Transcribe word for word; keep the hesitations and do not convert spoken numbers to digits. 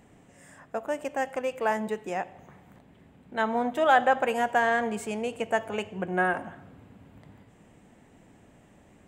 Oke, kita klik lanjut ya. Nah, muncul ada peringatan di sini, kita klik benar.